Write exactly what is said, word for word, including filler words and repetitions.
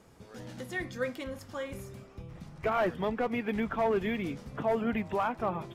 Is there a drink in this place? Guys, Mom got me the new Call of Duty. Call of Duty Black Ops.